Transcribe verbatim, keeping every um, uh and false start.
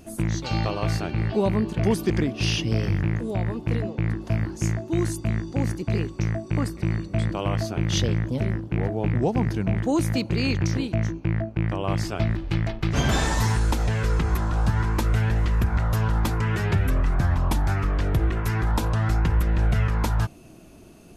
Talasanje. U ovom trenutku. Pusti priču. Šet. U ovom trenutku. Talasanje. Pusti. Pusti priču. Pusti priču. Talasanje. Šetnja. U ovom, u ovom trenutku. Pusti priču. Priču. Talasanje.